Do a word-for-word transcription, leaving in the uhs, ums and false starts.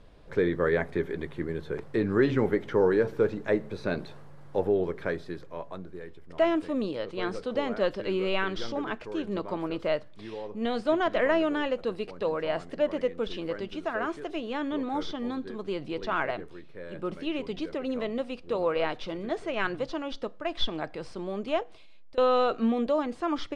Clearly very active in the community. In regional Victoria, thirty-eight percent of all the cases are under the age of nineteen. Këta janë fëmijët, janë studentët dhe janë shumë aktiv në komunitet. Në zonat rajonale të Viktorias, tridhjetë e tetë përqind e të gjitha rasteve janë nën moshën nëntëmbëdhjetë vjeçare. I bërthiri të gjithë të rinjve në Viktoria që nëse janë veçanërisht të prekshëm nga kjo sëmundje, të mundohen sa më shpejt